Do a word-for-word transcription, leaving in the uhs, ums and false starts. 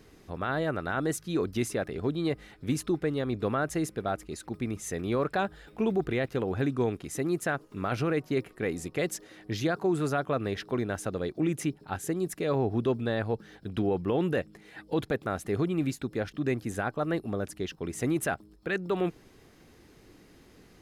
mája na námestí o desiatej hodine vystúpeniami domácej speváckej skupiny Seniorka, klubu priateľov Heligónky Senica, mažoretiek Crazy Cats, žiakov zo základnej školy na Sadovej ulici a senického hudobného duo Blonde. Od pätnástej hodiny vystúpia študenti základnej umeleckej školy Senica. Pred domom